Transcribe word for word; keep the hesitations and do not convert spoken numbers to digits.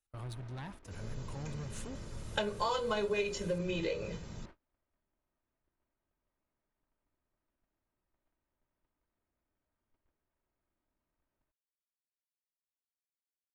Her husband laughed at her and called her a fool. I'm on my way to the meeting.